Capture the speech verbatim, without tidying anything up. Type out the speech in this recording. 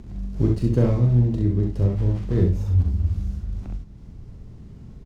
Wyt ti dal yn mynd i fwyta bob peth?